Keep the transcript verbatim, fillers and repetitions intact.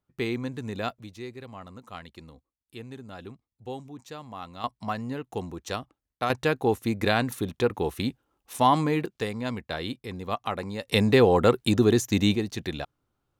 Payment നില വിജയകരമാണെന്ന് കാണിക്കുന്നു, എന്നിരുന്നാലും ബോംബൂച്ച മാങ്ങ മഞ്ഞൾ kombucha, Tata coffee grand filter coffee, farm made തേങ്ങാ മിഠായി എന്നിവ അടങ്ങിയ എന്റെ ഓർഡർ ഇതുവരെ സ്ഥിരീകരിച്ചിട്ടില്ല.